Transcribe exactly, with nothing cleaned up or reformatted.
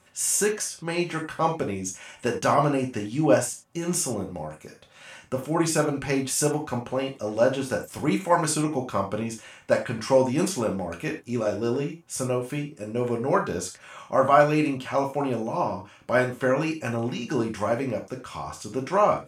Six major companies that dominate the U S insulin market. The forty-seven page civil complaint alleges that three pharmaceutical companies that control the insulin market, Eli Lilly, Sanofi, and Novo Nordisk, are violating California law by unfairly and illegally driving up the cost of the drug.